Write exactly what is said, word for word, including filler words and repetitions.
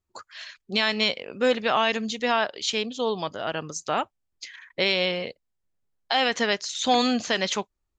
Yani böyle bir ayrımcı bir ha- şeyimiz olmadı aramızda. Ee, evet evet, son sene çok